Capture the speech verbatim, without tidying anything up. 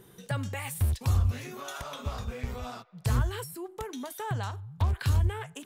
एकदम बेस्ट। दाल सुपर मसाला और खाना